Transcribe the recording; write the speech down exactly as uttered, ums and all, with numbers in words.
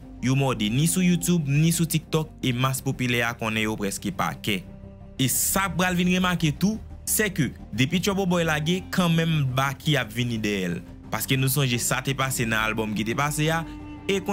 Yo morde ni sou YouTube, ni sou TikTok et masse populaire konnen yo presque pas ke. Et ça pral vin remarquer tout, c'est que depuis Trouble Boy lage, quand même Baki a vini de elle. Parce que nous songe ça te passé dans l'album qui te passé ya, et